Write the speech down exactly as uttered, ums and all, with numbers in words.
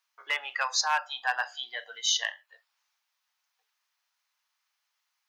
problemi causati dalla figlia adolescente.